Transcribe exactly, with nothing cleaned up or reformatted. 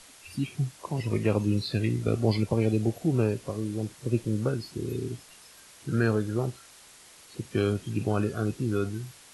Si, quand je regarde une série, bah bon, je l'ai pas regardé beaucoup, mais par exemple Breaking Bad, c'est le meilleur exemple. C'est que tu dis bon, allez, un épisode,